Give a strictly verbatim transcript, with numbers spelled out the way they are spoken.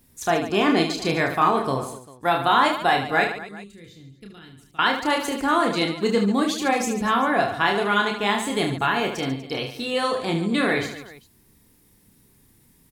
Fight damage to hair follicles. Revived by Bright Nutrition. Combines five types of collagen with the moisturizing power of hyaluronic acid and biotin to heal and nourish